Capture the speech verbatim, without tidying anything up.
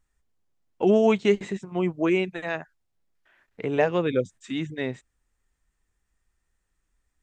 Uy, esa es muy buena. El lago de los cisnes.